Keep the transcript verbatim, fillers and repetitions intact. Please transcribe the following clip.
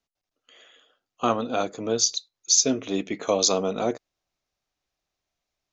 I'm an alchemist simply because I'm an alchemist.